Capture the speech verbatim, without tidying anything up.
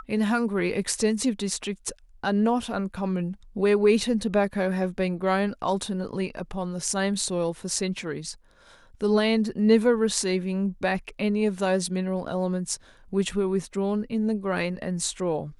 In Hungary, extensive districts are not uncommon, where wheat and tobacco have been grown alternately upon the same soil for centuries, the land never receiving back any of those mineral elements which were withdrawn in the grain and straw.